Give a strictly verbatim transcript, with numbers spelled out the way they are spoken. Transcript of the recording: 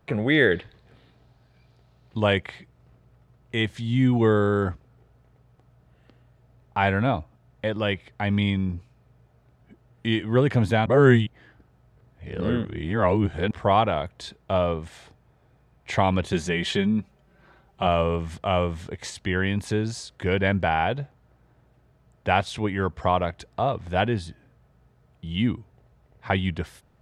fucking weird. Like, if you were, I don't know. It like, I mean, it really comes down to very, you know, product of traumatization, of of experiences, good and bad. That's what you're a product of. That is you, how you def-